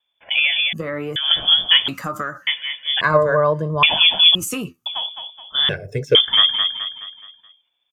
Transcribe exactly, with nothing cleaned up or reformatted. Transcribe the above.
Very cover our world in what we see. Yeah, I think so.